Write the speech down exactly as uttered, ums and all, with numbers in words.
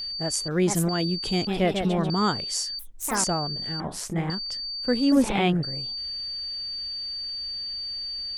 That's the reason why you can't catch more mice, Solomon Owl snapped, for he was angry.